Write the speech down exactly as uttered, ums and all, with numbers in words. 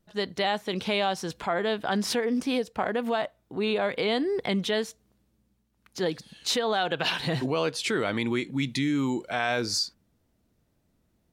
that death and chaos is part of uncertainty, is part of what we are in, and just like chill out about it. Well, it's true. I mean, we, we do as